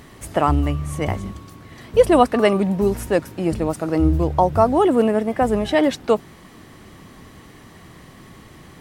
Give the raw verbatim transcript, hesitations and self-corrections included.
странной связи. Если у вас когда-нибудь был секс, и если у вас когда-нибудь был алкоголь, вы наверняка замечали, что